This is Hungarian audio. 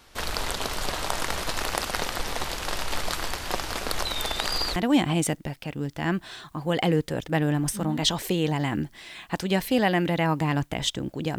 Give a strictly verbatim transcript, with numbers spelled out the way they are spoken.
Már olyan helyzetbe kerültem, ahol előtört belőlem a szorongás, a félelem. Hát ugye a félelemre reagál a testünk, ugye